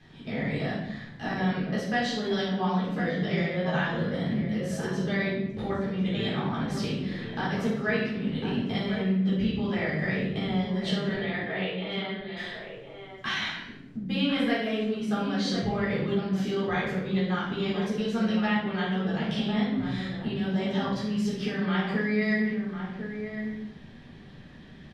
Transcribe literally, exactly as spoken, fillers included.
area, um, especially like Wallingford, the area that I live in. It's it's a very poor community in all honesty. Uh, it's a great community and the people there are great and the children there are great and being as they gave me so much support, it wouldn't feel right for me to not be able to give something back when I know that I can. You know, they've helped me secure my career